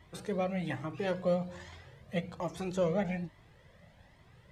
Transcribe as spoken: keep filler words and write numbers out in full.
उसके बाद में यहाँ पे आपको एक ऑप्शन शो होगा